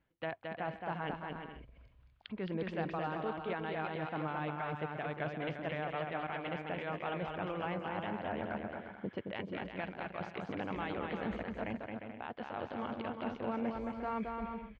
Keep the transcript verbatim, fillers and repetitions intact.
tähän kysymykseen palaan tutkijana ja, ja samaan aikaan sitten oikeusministeriö ja valtiovarainministeriö on valmistellut lainsäädäntöä, joka, joka nyt sitten ensimmäistä kertaa koskisi nimenomaan julkisen sektorin päätösautomaatiota Suomessa.